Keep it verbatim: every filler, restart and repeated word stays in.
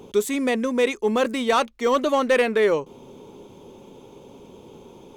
ਤੁਸੀਂ ਮੈਨੂੰ ਮੇਰੀ ਉਮਰ ਦੀ ਯਾਦ ਕਿਉਂ ਦਿਵਾਉਂਦੇ ਰਹਿੰਦੇ ਹੋ?